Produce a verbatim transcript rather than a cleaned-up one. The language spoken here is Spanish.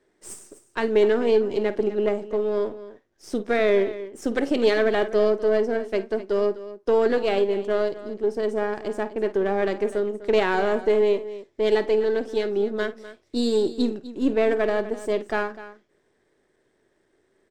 al menos en, en la película es como súper súper genial, ¿verdad? Todo, todos esos efectos, todo, todo lo que hay dentro, incluso esa, esas criaturas, ¿verdad? Que son creadas desde, desde la tecnología misma y, y, y ver, ¿verdad? De cerca